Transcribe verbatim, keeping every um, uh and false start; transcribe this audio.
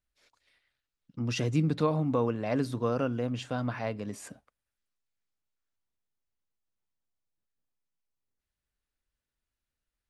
المشاهدين بتوعهم بقوا العيال الصغيرة اللي هي مش فاهمة حاجة لسه.